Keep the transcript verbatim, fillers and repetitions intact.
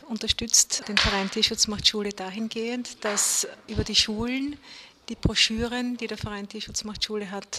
unterstützt den Verein Tierschutz macht Schule dahingehend, dass über die Schulen die Broschüren, die der Verein Tierschutz macht Schule hat,